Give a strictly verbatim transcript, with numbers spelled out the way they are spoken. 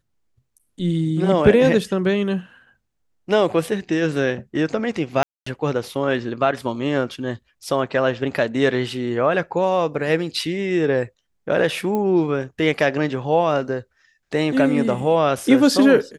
E, e Não, é, prendas é- também, né? não, com certeza. É. E eu também tenho várias recordações, vários momentos, né? São aquelas brincadeiras de olha a cobra, é mentira, olha a chuva, tem aquela grande roda, tem o caminho da E, e roça. você já, São.